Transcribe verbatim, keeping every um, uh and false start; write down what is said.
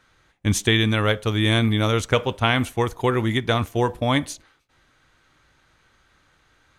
and stayed in there right till the end. You know, there's a couple of times, fourth quarter, we get down four points.